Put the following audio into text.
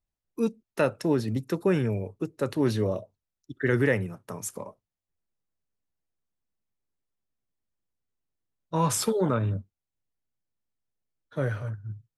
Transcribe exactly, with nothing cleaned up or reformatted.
売った当時、ビットコインを売った当時はいくらぐらいになったんですか？ああ、そうなんや。はいはいはい。